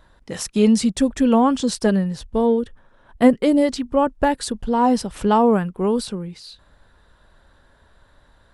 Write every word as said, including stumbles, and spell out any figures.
The skins he took to Launceston in his boat, and in it he brought back supplies of flour and groceries.